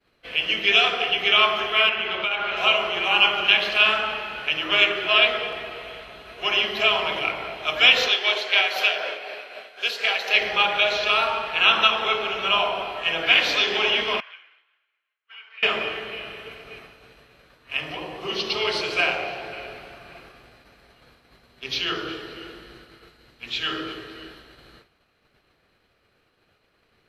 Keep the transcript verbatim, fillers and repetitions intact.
And you get up and you get off the ground and you go back to the huddle, you line up the next time and you're ready to play. What are you telling the guy? Eventually, what's the guy say? This guy's taking my best shot and I'm not whipping him at all. And eventually, what are you going to do? Whip him. And wh- whose choice is that? It's yours. It's yours.